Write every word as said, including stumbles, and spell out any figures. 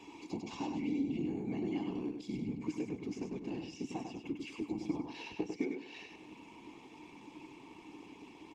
on traduit d'une manière qui nous pousse à l'auto-sabotage. C'est ça surtout qu'il faut qu'on soit. Parce que